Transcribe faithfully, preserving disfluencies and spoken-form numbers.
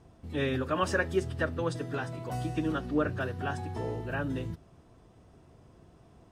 Eh, lo que vamos a hacer aquí es quitar todo este plástico. Aquí tiene una tuerca de plástico grande.